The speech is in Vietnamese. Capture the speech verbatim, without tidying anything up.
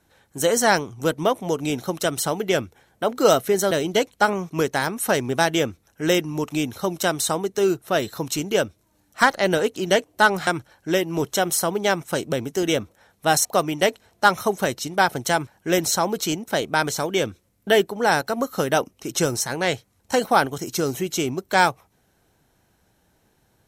dễ dàng vượt mốc một nghìn không trăm sáu mươi điểm, đóng cửa phiên giao dịch index tăng mười tám phẩy mười ba điểm lên một nghìn không trăm sáu mươi tư phẩy không chín điểm. hát en ích Index tăng hai lên một trăm sáu mươi lăm phẩy bảy mươi tư điểm và Upcom Index tăng không phẩy chín mươi ba phần trăm lên sáu mươi chín phẩy ba mươi sáu điểm. Đây cũng là các mức khởi động thị trường sáng nay. Thanh khoản của thị trường duy trì mức cao.